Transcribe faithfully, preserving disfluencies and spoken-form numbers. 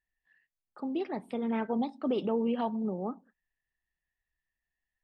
Không biết là Selena Gomez có bị đôi không nữa.